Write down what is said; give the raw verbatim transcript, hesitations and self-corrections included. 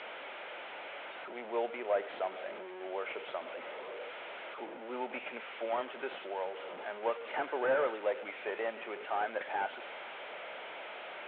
We will be like something. We will worship something. We will be conformed to this world and look temporarily like we fit into a time that passes.